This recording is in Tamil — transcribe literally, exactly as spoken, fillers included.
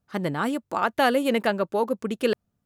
அந்த நாயப் பாத்தாலே எனக்கு அங்க போகப் பிடிக்கல.